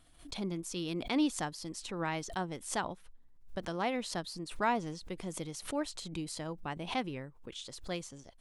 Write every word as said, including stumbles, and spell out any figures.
tendency in any substance to rise of itself, but the lighter substance rises because it is forced to do so by the heavier, which displaces it.